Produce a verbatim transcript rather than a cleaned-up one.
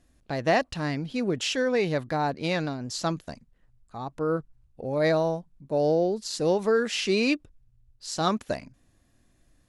By that time, he would surely have got in on something. Copper, oil, gold, silver, sheep, something.